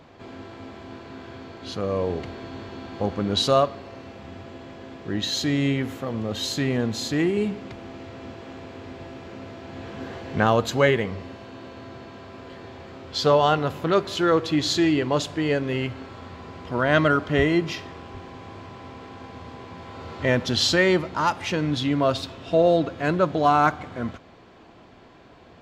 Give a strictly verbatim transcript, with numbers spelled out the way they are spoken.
So open this up, receive from the C N C. Now it's waiting. So on the Fanuc zero T C, you must be in the parameter page. And to save options, you must hold end of block and